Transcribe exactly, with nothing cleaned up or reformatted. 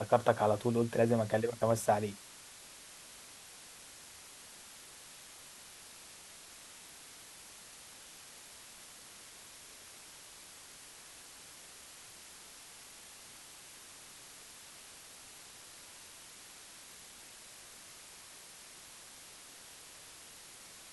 افتكرتك على طول، قلت لازم اكلمك امس عليك.